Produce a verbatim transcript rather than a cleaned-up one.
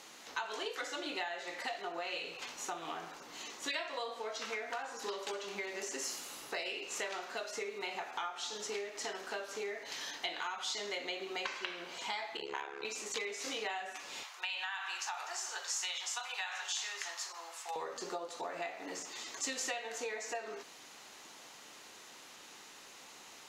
I believe for some of you guys, you're cutting away someone. So we got the Wheel of Fortune here. Why is this Wheel of Fortune here? This is fate. Seven of Cups here. You may have options here. Ten of Cups here. An option that may be making you happy. High Priestess here. Some of you guys may not be talking. This is a decision. Some of you guys are choosing to move forward, to go toward happiness. Two sevens here. Seven.